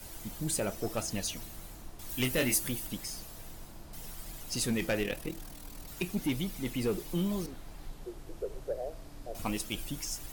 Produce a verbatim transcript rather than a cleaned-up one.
qui pousse à la procrastination. L'état d'esprit fixe. Si ce n'est pas déjà fait, écoutez vite l'épisode onze entre un esprit fixe